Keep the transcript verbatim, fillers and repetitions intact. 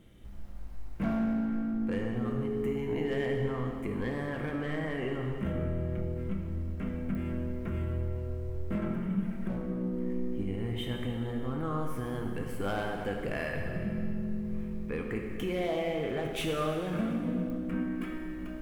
Pero mi timidez no tiene remedio. Y ella que me conoce empezó a atacar. Pero que quiere la chola.